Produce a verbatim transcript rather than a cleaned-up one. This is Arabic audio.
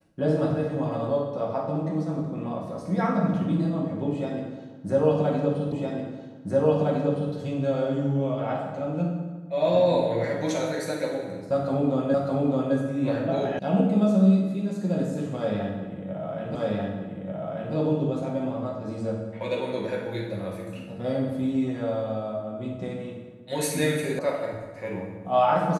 لازم هتلاقي في مهرجانات، حتى ممكن مثلا بتكون اصل في عندك مطربين هنا ما بحبهمش يعني، زي الولد طالع جديد ده بصوت يعني، زي الولد طالع جديد ده بصوت تخين ده، ايوه عارف الكلام ده. اه ما بحبوش على فكره اسلام كابونجا. اسلام كامونجا والناس اسلام كامونجا والناس دي ما يعني لا بحبوش. يعني ممكن مثلا ايه، في ناس كده لسه شويه يعني، يعني شويه يعني يعني كده برضه بس عامل مهرجانات لذيذه. حوده بندق بحبه جدا على فكره. انت فاهم، في آه، مين تاني؟ مسلم في بتاعت حلوه. اه عارف